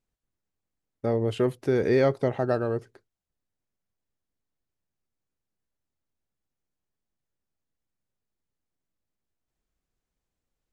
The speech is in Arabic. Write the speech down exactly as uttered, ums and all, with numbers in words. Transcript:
طب شفت ايه اكتر حاجة عجبتك؟